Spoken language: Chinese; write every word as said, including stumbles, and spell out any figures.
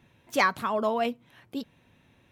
食头路的。